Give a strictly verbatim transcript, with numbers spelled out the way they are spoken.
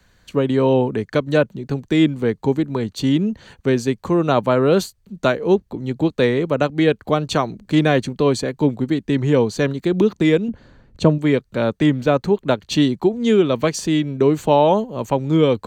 Radio để cập nhật những thông tin về covid mười chín, về dịch coronavirus tại Úc cũng như quốc tế. Và đặc biệt quan trọng, kỳ này chúng tôi sẽ cùng quý vị tìm hiểu xem những cái bước tiến trong việc uh, tìm ra thuốc đặc trị cũng như là vaccine đối phó uh, phòng ngừa